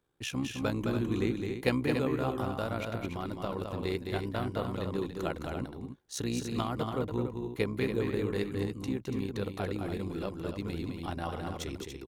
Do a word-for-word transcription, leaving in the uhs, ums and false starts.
ശേഷം ബംഗളൂരുവിലെ കെമ്പെഗൗഡ അന്താരാഷ്ട്ര വിമാനത്താവളത്തിന്റെ രണ്ടാം ടെർമിനലിന്റെ ഉദ്ഘാടനവും ശ്രീ നാഡപ്രഭു കെമ്പെഗൗഡയുടെ നൂറ്റിയെട്ട് മീറ്റർ അടി ഉയരമുള്ള പ്രതിമയും അനാവരണം ചെയ്തു.